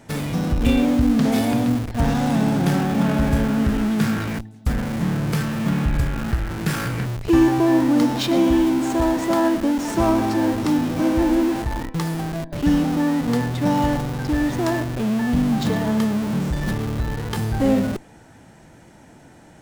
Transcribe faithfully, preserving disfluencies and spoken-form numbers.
Chainsaws are the salt of the earth. People with tractors are angels. They're